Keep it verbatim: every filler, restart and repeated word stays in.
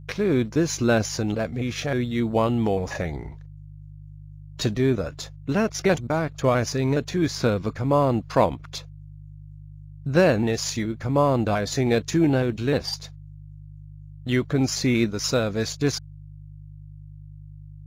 conclude this lesson, let me show you one more thing. To do that, let's get back to icing a two server command prompt. Then issue command icing a two node list. You can see the service description